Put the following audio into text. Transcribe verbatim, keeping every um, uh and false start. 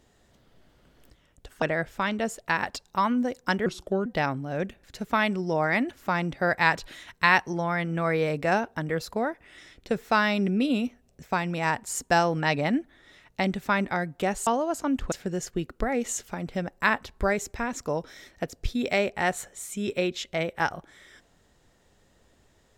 Twitter, find us at on the underscore download. To find Lauren, find her at at Lauren Noriega underscore. To find me, find me at Spell Megan. And to find our guest, follow us on Twitter for this week, Bryce. Find him at Bryce Paschal. That's P A S C H A L.